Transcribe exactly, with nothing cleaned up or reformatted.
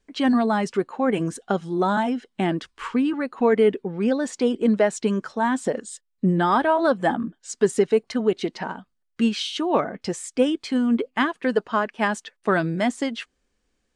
generalized recordings of live and pre-recorded real estate investing classes, not all of them specific to Wichita. Be sure to stay tuned after the podcast for a message